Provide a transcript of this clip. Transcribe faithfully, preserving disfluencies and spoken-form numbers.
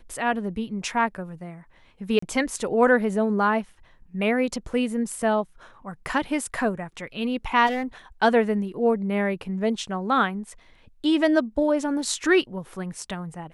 It's out of the beaten track over there. If he attempts to order his own life, marry to please himself, or cut his coat after any pattern other than the ordinary conventional lines, even the boys on the street will fling stones at him.